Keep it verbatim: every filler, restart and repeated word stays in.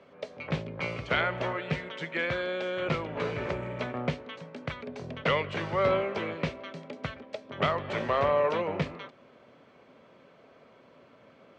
Time for you to get away. Don't you worry about tomorrow.